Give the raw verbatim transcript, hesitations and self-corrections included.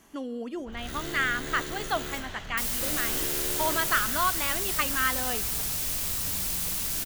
หนูอยู่ในห้องน้ำค่ะช่วยส่งใครมาจัดการทีได้ไหมโทรมาสามรอบแล้วไม่มีใครมาเลย